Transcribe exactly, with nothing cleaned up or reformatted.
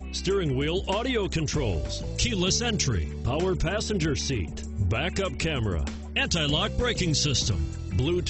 steering wheel audio controls, keyless entry, power passenger seat, backup camera, anti-lock braking system, Bluetooth